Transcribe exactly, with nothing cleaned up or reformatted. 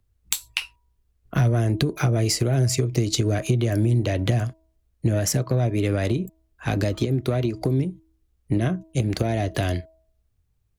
Abantu abaisirwe ahansi y'obuteeki bwa Idi Amin Dada nibabaasa kuba babaire bari hagati y'emitwaro ikumi na emitwaro ataano.